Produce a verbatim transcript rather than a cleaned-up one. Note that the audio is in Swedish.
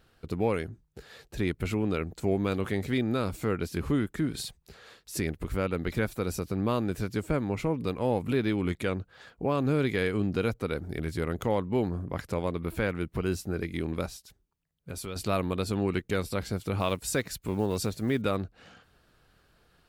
Göteborg. Tre personer, två män och en kvinna, fördes till sjukhus. Sent på kvällen bekräftades att en man i trettiofem-årsåldern avled i olyckan och anhöriga är underrättade, enligt Göran Karlbom, vakthavande befäl vid polisen i Region Väst. S O S larmades om olyckan strax efter halv sex på måndags eftermiddagen.